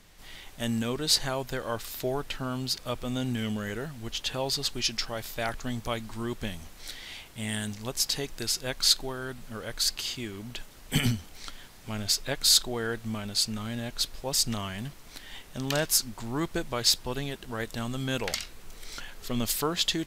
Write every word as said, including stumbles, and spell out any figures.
And notice how there are four terms up in the numerator, which tells us we should try factoring by grouping. And let's take this x squared, or x cubed, minus x squared minus nine x plus nine, and let's group it by splitting it right down the middle. From the first two